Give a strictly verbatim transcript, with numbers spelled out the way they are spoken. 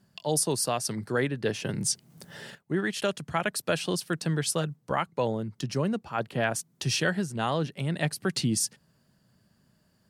also saw some great additions. We reached out to product specialist for Timbersled, Brock Bolin, to join the podcast to share his knowledge and expertise